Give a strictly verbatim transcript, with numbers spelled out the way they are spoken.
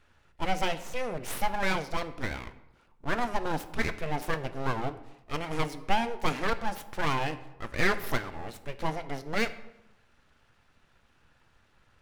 It is a huge civilized empire, one of the most populous on the globe, and it has been the helpless prey of outsiders because it does not